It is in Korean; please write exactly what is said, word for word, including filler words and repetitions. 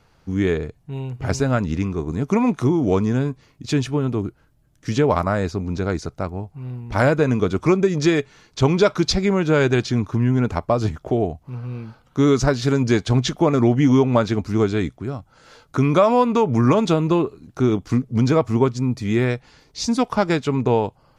후에 음, 발생한 음. 일인 거거든요. 그러면 그 원인은 이천십오 년도 규제 완화에서 문제가 있었다고 음. 봐야 되는 거죠. 그런데 이제 정작 그 책임을 져야 될 지금 금융위는 다 빠져 있고 음. 그 사실은 이제 정치권의 로비 의혹만 지금 불거져 있고요. 금감원도 물론 전도 그 불, 문제가 불거진 뒤에 신속하게 좀 더